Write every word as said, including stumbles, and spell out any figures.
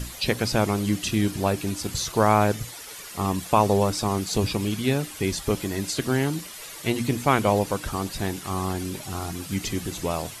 check us out on YouTube, like and subscribe. Um, follow us on social media, Facebook and Instagram. And you can find all of our content on um, YouTube as well.